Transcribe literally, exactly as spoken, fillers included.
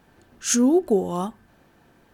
如果